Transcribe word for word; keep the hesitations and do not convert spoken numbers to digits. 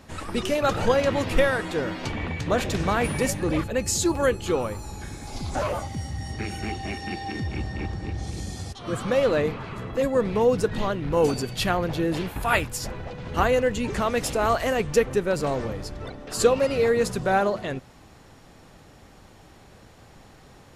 became a playable character, much to my disbelief and exuberant joy. With Melee, there were modes upon modes of challenges and fights. High energy, comic style, and addictive as always. So many areas to battle and